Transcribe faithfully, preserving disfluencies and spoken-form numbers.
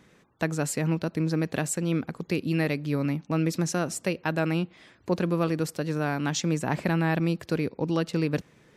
tak zasiahnutá tým zemetrasením ako tie iné regióny. Len my sme sa z tej Adany potrebovali dostať za našimi záchranármi, ktorí odleteli